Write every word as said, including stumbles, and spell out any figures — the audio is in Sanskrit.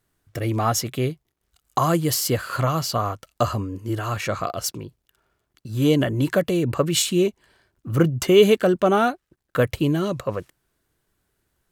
त्रैमासिके आयस्य ह्रासात् अहं निराशः अस्मि, येन निकटे भविष्ये वृद्धेः कल्पना कठिना भवति।